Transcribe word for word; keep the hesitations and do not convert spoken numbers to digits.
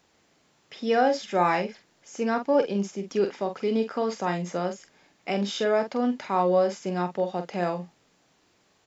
Peirce Drive Singapore Institute for Clinical Sciences and Sheraton Towers Singapore Hotel